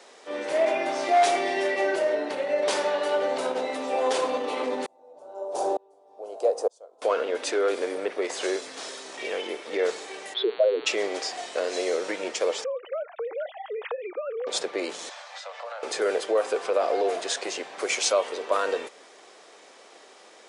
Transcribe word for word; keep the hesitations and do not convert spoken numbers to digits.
When you get to a certain point on your tour, maybe midway through, you know, you, you're so highly tuned and you're reading each other's wants to be. So going out on tour, and it's worth it for that alone, just because you push yourself as a band and